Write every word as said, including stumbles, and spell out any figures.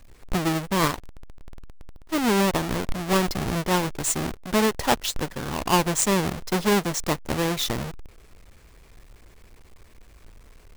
believe that. Henrietta might be wanting in delicacy, but it touched the girl, all the same, to hear this declaration.